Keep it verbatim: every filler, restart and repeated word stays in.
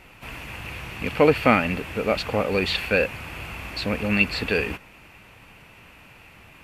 You'll probably find that that's quite a loose fit, so what you'll need to do